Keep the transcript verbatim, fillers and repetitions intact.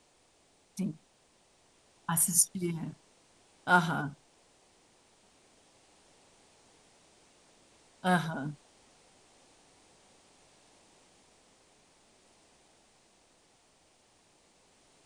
Sim, assistir. Aham, aham.